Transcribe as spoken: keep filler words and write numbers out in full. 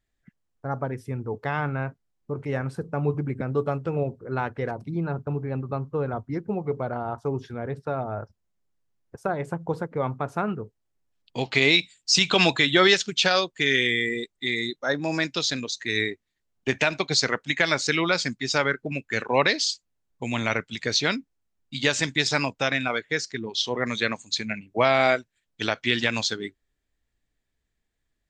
están apareciendo canas, porque ya no se está multiplicando tanto como la queratina, no se está multiplicando tanto de la piel como que para solucionar esas, esas, esas cosas que van pasando. Ok, sí, como que yo había escuchado que eh, hay momentos en los que de tanto que se replican las células empieza a haber como que errores, como en la replicación, y ya se empieza a notar en la vejez que los órganos ya no funcionan igual, que la piel ya no se ve.